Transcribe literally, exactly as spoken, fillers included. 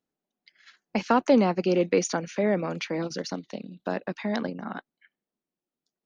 I thought they navigated based on pheromone trails or something, but apparently not.